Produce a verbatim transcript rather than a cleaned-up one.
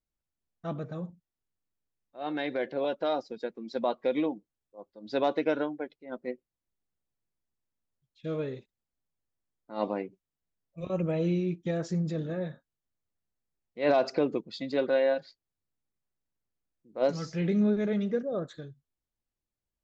आप बताओ। हाँ, मैं ही बैठा हुआ था, सोचा तुमसे बात कर लूं, तो अब तुमसे बातें कर रहा हूँ बैठ के यहाँ पे। अच्छा भाई। हाँ भाई। और भाई क्या सीन चल रहा है? यार आजकल तो कुछ नहीं चल रहा है यार। बस। और ट्रेडिंग वगैरह नहीं कर रहा हो आजकल?